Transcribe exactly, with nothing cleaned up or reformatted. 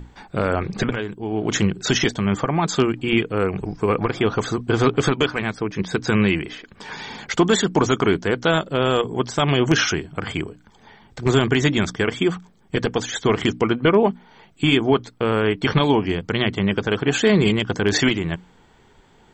собирали очень существенную информацию, и в архивах эф эс бэ хранятся очень ценные вещи. Что до сих пор закрыто, это вот самые высшие архивы, так называемый президентский архив, это по существу архив Политбюро, и вот технология принятия некоторых решений, некоторые сведения,